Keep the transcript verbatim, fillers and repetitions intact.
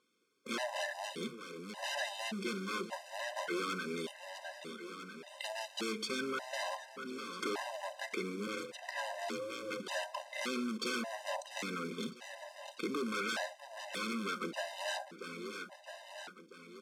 Ke